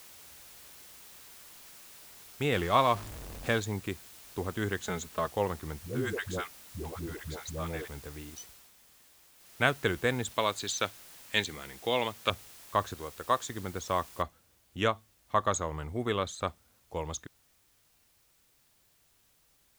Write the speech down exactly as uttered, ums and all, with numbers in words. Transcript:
Mieliala, Helsinki, tuhatyhdeksänsataakolmekymmentäyhdeksän tuhatyhdeksänsataaneljäkymmentäviisi. Näyttely Tennispalatsissa ensimmäinen kolmatta kaksituhattakaksikymmentä saakka ja Hakasalmen huvilassa kolmaskymmenes